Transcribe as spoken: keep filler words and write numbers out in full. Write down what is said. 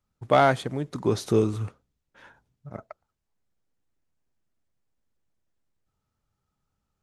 Baixa, é muito gostoso.